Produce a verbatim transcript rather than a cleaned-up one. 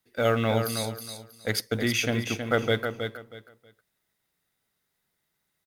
Arnold's expedition to Quebec.